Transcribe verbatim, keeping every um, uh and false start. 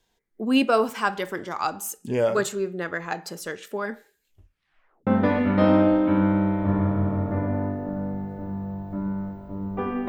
We both have different jobs, yeah. which we've never had to search for.